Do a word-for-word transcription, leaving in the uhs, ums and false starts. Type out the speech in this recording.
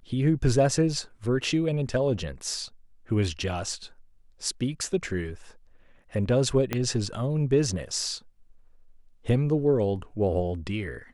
He who possesses virtue and intelligence, who is just, speaks the truth, and does what is his own business, him the world will hold dear.